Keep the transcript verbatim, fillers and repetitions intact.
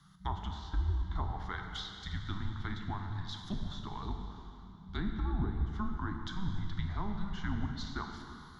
After sending Carfax to give the lean-faced one his full style, they can arrange for a great tourney to be held in Sherwood itself.